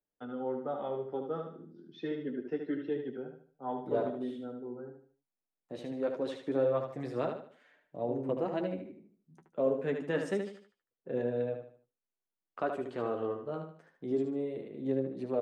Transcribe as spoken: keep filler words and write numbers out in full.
Hani orada Avrupa'da şey gibi, tek ülke gibi Avrupa Ya, Birliği'nden dolayı. ya şimdi yaklaşık bir ay vaktimiz var Avrupa'da. Hani Avrupa'ya gidersek eee, kaç ülke var orada? yirmi yirmi civarı